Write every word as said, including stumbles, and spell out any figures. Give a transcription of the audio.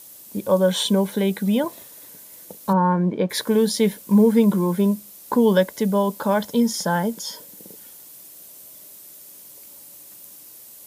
the other snowflake wheel, um, the exclusive Moving Grooving collectible card inside,